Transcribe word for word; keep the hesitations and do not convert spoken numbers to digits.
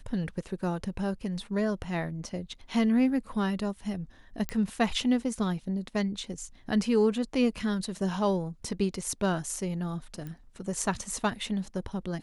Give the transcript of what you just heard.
happened with regard to Perkins' real parentage, Henry required of him a confession of his life and adventures, and he ordered the account of the whole to be dispersed soon after, for the satisfaction of the public.